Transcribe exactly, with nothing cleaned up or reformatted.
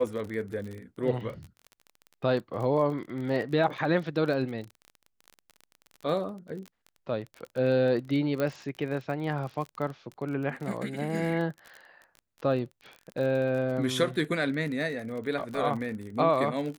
خلاص بقى بجد يعني تروح بقى. طيب هو م- بيلعب حاليا في الدوري الألماني. اه ايوه. طيب آه، اديني بس كده ثانية هفكر في كل اللي احنا قلناه. طيب مش شرط آم، يكون الماني، اه يعني هو بيلعب اه في الدوري اه الالماني، اه ممكن اه اه ممكن